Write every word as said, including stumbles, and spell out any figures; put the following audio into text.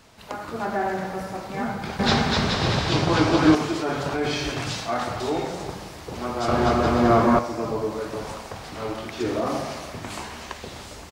Aktu nadania tego stopnia. Proponuję czytać treść aktu nadania awansu zawodowego nauczyciela.